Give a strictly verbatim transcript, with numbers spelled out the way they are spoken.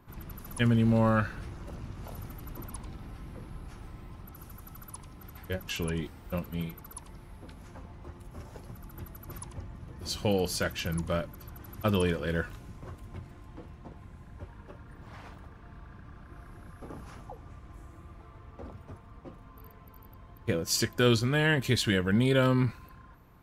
him anymore. We actually don't need this whole section, but I'll delete it later. Okay, let's stick those in there in case we ever need them.